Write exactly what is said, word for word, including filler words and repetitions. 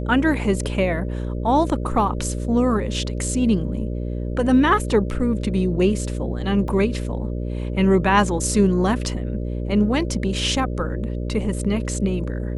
Under his care, all the crops flourished exceedingly, but the master proved to be wasteful and ungrateful, and Rubezahl soon left him and went to be shepherd to his next neighbor.